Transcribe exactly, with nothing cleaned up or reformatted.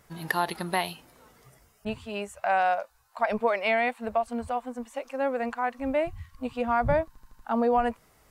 in Cardigan Bay. Newquay's a quite important area for the bottlenose dolphins in particular within Cardigan Bay, Newquay Harbour, and we wanted